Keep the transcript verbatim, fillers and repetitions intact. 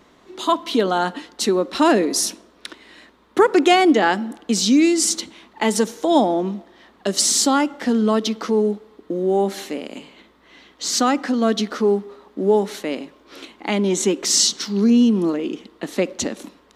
popular to oppose. Propaganda is used as a form of psychological warfare. Psychological warfare, and is extremely effective.